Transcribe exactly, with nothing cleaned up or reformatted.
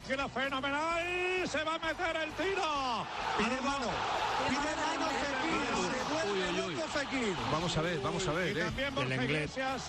Tiene fenomenal, se va a meter el tiro. Pide mano, pide mano Fekir, se vuelve loco Fekir. Vamos a ver, vamos a ver. Y eh. también Borja Iglesias.